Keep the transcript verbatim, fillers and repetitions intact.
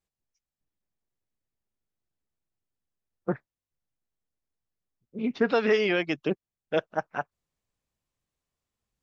Yo también iba que tú.